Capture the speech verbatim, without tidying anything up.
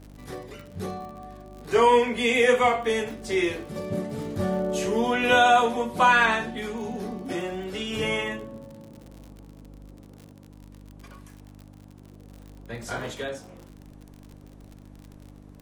Don't give up until true love will find you in the end. Thanks so much, guys.